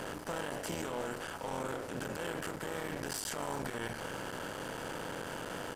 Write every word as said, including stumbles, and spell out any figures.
para ti, or, or the better prepared, the stronger.